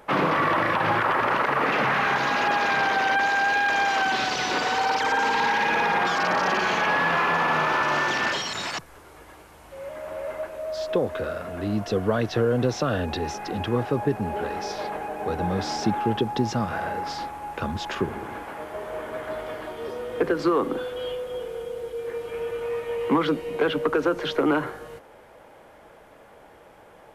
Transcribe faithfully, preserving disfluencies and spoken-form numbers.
Stalker leads a writer and a scientist into a forbidden place where the most secret of desires comes true. Это зона. Может даже показаться, что она